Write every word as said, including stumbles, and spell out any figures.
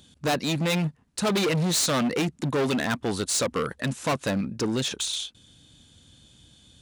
That evening, Tubby and his son ate the golden apples at supper and thought them delicious.